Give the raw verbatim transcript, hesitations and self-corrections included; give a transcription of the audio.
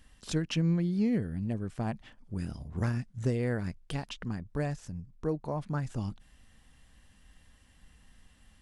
Search him a year and never find. Well, right there I catched my breath and broke off my thought.